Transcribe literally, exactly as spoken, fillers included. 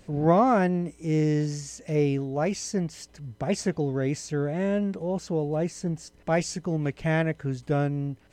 Ron is a licensed bicycle racer and also a licensed bicycle mechanic who's done